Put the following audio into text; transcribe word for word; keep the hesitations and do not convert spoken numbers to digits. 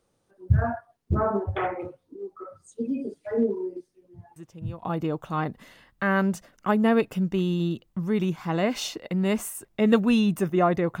Visiting your ideal client. And I know it can be really hellish in this, in the weeds of the ideal client.